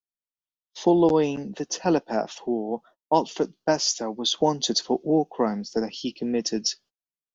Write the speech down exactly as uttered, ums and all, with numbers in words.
Following the Telepath War, Alfred Bester was wanted for all crimes that he committed.